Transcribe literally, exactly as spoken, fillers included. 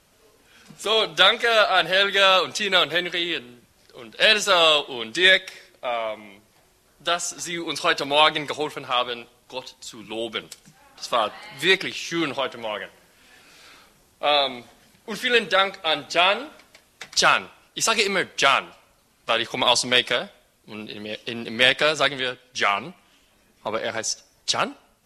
So, danke an Helga und Tina und Henry und, und Elsa und Dirk, ähm, dass sie uns heute Morgen geholfen haben, Gott zu loben. Das war wirklich schön heute Morgen. Ähm, und vielen Dank an Jan. Jan. Ich sage immer Jan, weil ich komme aus Amerika. Und in Amerika sagen wir Jan. Aber er heißt Jan.